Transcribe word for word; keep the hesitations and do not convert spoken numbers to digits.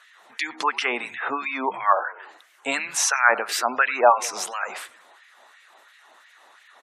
duplicating who you are inside of somebody else's life.